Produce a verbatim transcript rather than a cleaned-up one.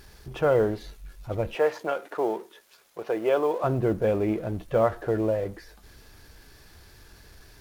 Turs have a chestnut coat with a yellow underbelly and darker legs.